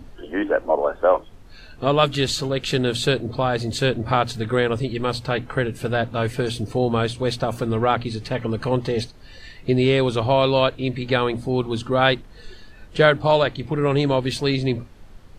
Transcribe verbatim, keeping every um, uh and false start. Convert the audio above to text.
to use that model ourselves. I loved your selection of certain players in certain parts of the ground. I think you must take credit for that, though, first and foremost. Westhoff and the ruck, his attack on the contest in the air was a highlight. Impey going forward was great. Jared Polak, you put it on him, obviously. He's an